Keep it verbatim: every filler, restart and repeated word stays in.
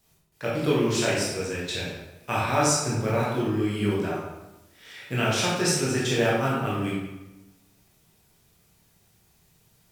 Capitolul șaisprezece. Ahaz, împăratul lui Iuda. În al șaptesprezecelea an al lui